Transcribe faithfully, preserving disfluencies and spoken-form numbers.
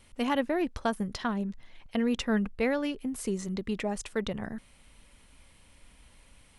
They had a very pleasant time, and returned barely in season to be dressed for dinner.